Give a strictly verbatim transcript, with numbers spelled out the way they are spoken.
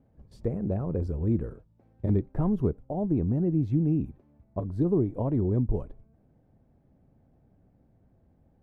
Stand out as a leader. And it comes with all the amenities you need. Auxiliary audio input,